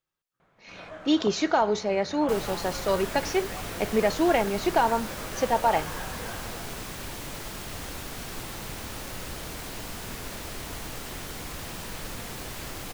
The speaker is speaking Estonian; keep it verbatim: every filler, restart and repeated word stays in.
Tiigi sügavuse ja suuruse osas soovitaksin, et mida suurem ja sügavam, seda parem.